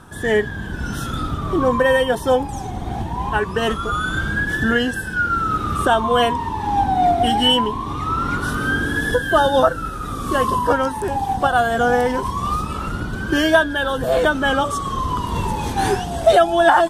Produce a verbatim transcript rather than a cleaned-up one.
Ser. El nombre de ellos son Alberto, Luis, Samuel y Jimmy. Por favor, si hay que conocer el paradero de ellos, díganmelo, díganmelo. Y ambulancia.